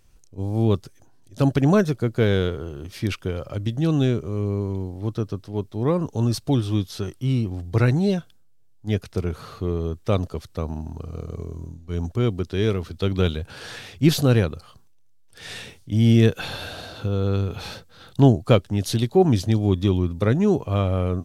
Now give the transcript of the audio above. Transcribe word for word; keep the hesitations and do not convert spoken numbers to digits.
Вот. И там, понимаете, какая фишка? Объединенный э, вот этот вот уран, он используется и в броне некоторых э, танков, там, э, БМП, БТРов и так далее, и в снарядах. И, э, ну, как, не целиком из него делают броню, а